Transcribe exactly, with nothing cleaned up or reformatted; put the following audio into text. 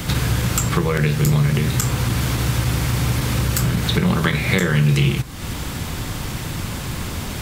for what it is we want to do. So we don't want to bring hair into the